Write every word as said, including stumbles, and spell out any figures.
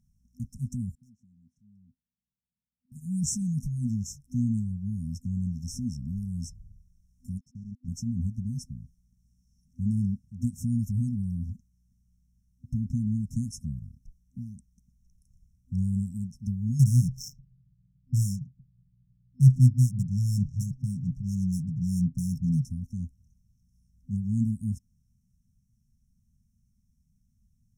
We're seeing the Tigers doing their ways going into the season. Otherwise, catch and hit the baseball. And then get thrown with the head where bullpen really can't score it. And it's the reasons. I think this is the blind pocket, the blind, the blind Theismann and Turkey. I wonder if